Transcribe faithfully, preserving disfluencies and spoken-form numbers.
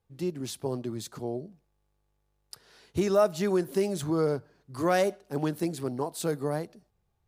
did respond to his call. He loved you when things were great and when things were not so great.